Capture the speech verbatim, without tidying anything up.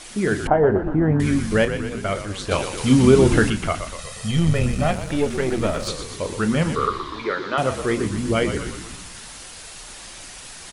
We are tired of hearing you brag about yourself, you little turkey cock. You may not be afraid of us, but remember, we are not afraid of you either.